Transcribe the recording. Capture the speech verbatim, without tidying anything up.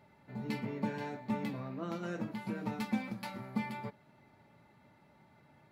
Divina